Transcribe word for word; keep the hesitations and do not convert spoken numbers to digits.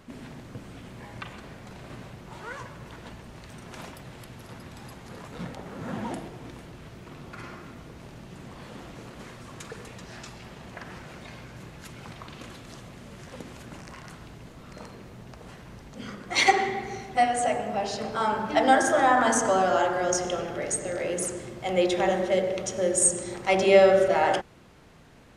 I have a second question. Um, I've noticed around my school there are a lot of girls who don't embrace their race, and they try to fit to this idea of that